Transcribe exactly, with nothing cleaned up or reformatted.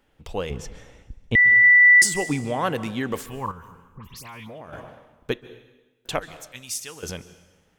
plays. And this is what we wanted the year before. More, but targets, and he still isn't.